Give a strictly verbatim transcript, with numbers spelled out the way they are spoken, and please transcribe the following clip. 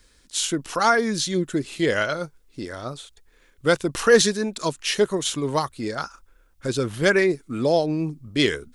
"Surprise you to hear," he asked, "that the President of Czechoslovakia has a very long beard."